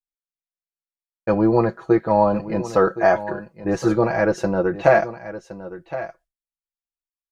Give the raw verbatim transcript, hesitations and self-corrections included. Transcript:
and we want to click on insert after. This is going to add us another tab.